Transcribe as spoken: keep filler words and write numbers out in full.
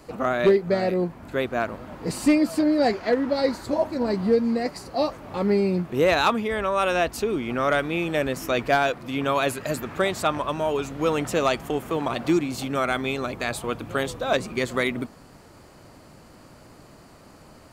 Right. Great battle. Right. Great battle. It seems to me like everybody's talking like you're next up. I mean, yeah, I'm hearing a lot of that too. You know what I mean? And it's like, I, you know, as as the Prince, I'm I'm always willing to like fulfill my duties. You know what I mean? Like that's what the Prince does. He gets ready to be